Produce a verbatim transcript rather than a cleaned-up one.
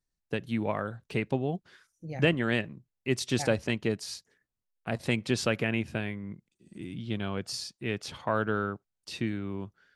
that you are capable, yeah. then you're in. It's just, yeah. I think it's, I think just like anything, you know, it's, it's harder to